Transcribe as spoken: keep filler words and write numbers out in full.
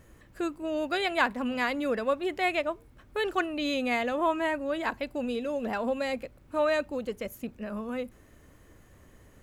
คือกูก็ยังอยากทำงานอยู่แต่ว่าพี่เต้แกก็เป็นคนดีไงแล้วพ่อแม่กูก็อยากให้กูมีลูกแล้วพ่อแม่พ่อแม่กูจะเจ็ดสิบแล้วเฮ้ย